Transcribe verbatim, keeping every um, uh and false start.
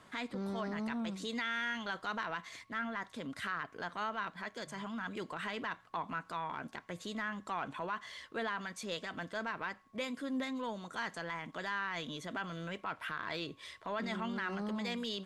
ให้ทุกคนนะกลับไปที่นั่งแล้วก็แบบว่านั่งรัดเข็มขัดแล้วก็แบบถ้าเกิดใช้ห้องน้ำอยู่ก็ให้แบบออกมาก่อนกลับไปที่นั่งก่อนเพราะว่าเวลามันเช็คอะมันก็แบบว่าเด้งขึ้นเด้งลงมันก็อาจจะแรงก็ได้อย่างงี้ใช่ป่ะมันไม่ปลอดภัยเพราะว่าในห้องน้ำมันก็ไม่ได้มี